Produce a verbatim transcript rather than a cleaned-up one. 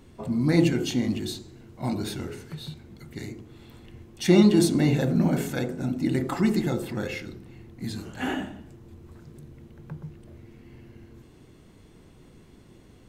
Major changes on the surface, okay? Changes may have no effect until a critical threshold is attained.